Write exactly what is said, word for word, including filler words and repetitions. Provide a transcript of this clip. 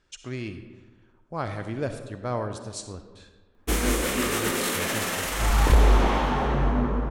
Scree, why have you left your bowers desolate?